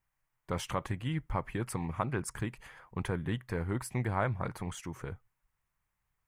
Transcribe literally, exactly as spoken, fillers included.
Das Strategiepapier zum Handelskrieg unterliegt der höchsten Geheimhaltungsstufe.